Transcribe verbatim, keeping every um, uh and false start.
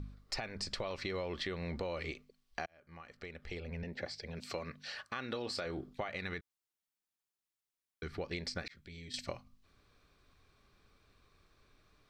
ten to twelve year old young boy uh, might have been appealing and interesting and fun, and also quite innovative of what the internet should be used for.